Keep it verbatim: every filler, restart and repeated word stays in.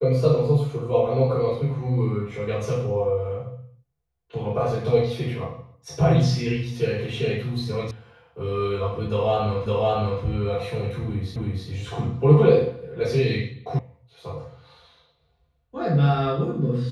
Comme ça, dans le sens où il faut le voir vraiment comme un truc où, heu, tu regardes ça pour, heu, pour passer le temps et kiffer, tu vois? C'est pas une série qui te fait réfléchir et tout, c'est vrai heu, un peu drame un drame, un peu action et tout et c'est et c'est juste cool. Pour le coup, la la série est cool, c'est ça. Ouais, bah, ouais, bah